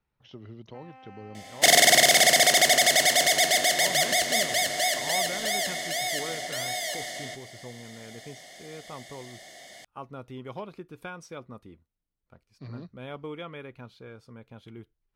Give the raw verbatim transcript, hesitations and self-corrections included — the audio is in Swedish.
också överhuvudtaget till att börja med. Ja, ja där är det kanske lite svårare så här kort in på säsongen. Det finns ett antal alternativ. Jag har ett lite fancy alternativ faktiskt. Mm-hmm. Men, men jag börjar med det kanske som jag kanske lut,